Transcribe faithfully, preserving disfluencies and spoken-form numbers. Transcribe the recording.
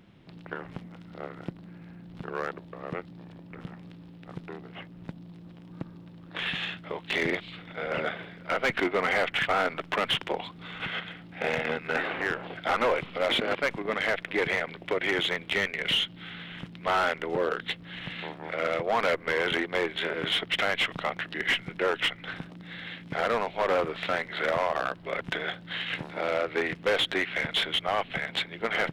Yeah, uh, you're right about it, and uh, I'll do this. Okay, uh, I think we're going to have to find the principal. And uh, here, I know it, but I said I think we're going to have to get him to put his ingenious mind to work. Mm-hmm. Uh, one of them is he made a substantial contribution to Dirksen. I don't know what other things there are, but uh, uh, the best defense is an offense, and you're going to have